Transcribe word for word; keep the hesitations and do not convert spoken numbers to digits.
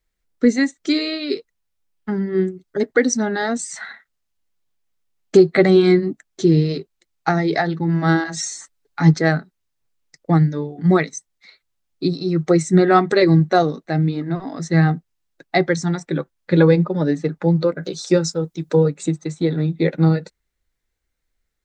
Pues es que mm, hay personas que creen que hay algo más allá cuando mueres. Y, y, pues me lo han preguntado también, ¿no? O sea, hay personas que lo, que lo ven como desde el punto religioso, tipo existe cielo, infierno,